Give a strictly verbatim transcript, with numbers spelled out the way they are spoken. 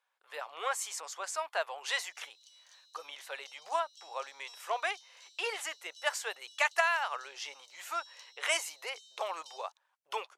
vers moins six cent soixante avant Jésus-Christ. Comme il fallait du bois pour allumer une flambée, ils étaient persuadés qu'Atar, le génie du feu, résidait dans le bois. Donc